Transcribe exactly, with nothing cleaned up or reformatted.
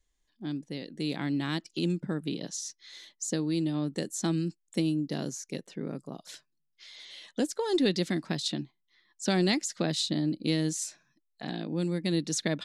Um, they, they are not impervious. So we know that something does get through a glove. Let's go on to a different question. So our next question is, uh, when we're going to describe